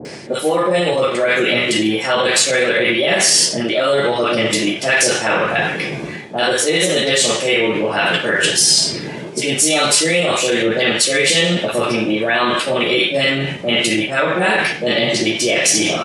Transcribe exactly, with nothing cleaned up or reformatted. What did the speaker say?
The floor pin will hook directly into the Haldex trailer A B S, and the other will hook into the Texa power pack. Now this is an additional cable you will have to purchase. As you can see on screen, I'll show you a demonstration of hooking the round twenty-eight pin into the power pack, then into the T X D hub.